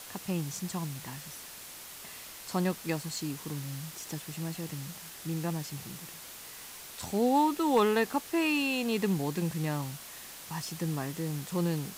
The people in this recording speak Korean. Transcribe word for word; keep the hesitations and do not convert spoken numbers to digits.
카페인 신청합니다 하셨어요. 저녁 여섯 시 이후로는 진짜 조심하셔야 됩니다. 민감하신 분들은. 저도 원래 카페인이든 뭐든 그냥 마시든 말든 저는